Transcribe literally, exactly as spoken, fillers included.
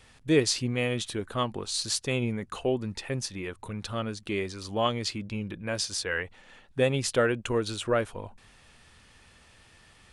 This he managed to accomplish, sustaining the cold intensity of Quintana's gaze as long as he deemed it necessary. Then he started towards his rifle.